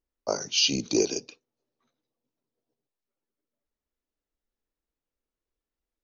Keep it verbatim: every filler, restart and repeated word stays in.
why she did it.